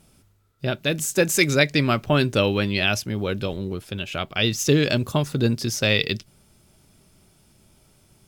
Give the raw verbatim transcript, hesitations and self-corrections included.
Yeah, that's that's exactly my point, though, when you ask me where Dortmund will finish up. I still am confident to say it